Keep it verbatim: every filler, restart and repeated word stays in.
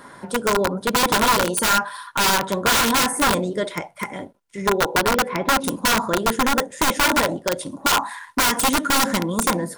这个我们这边整理了一下啊、呃，整个二零二四年的一个财财，就是我国的一个财政情况和一个税收的税收的一个情况。那其实可以很明显的